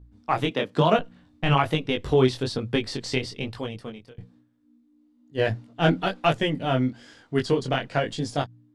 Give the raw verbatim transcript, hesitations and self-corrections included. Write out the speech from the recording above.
I think they've got it, and I think they're poised for some big success in twenty twenty-two. Yeah, um, I, I think um, we talked about coaching stuff.